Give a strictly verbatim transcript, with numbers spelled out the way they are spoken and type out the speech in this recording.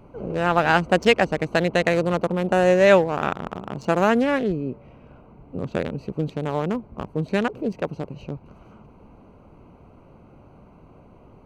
La vacanza checa, xa que esta nit ha caigut una tormenta de Déu a, a Cerdanya i no sabíem si funcionava o no. Ha funcionat fins que ha passat això.